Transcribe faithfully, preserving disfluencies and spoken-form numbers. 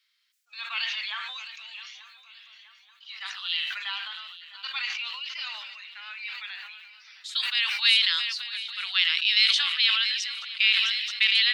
Me parecería muy dulce. Quizás con el plátano. ¿No te pareció dulce o estaba bien para ti? Súper buena, súper buena. Y de hecho me llamó la atención porque pedí el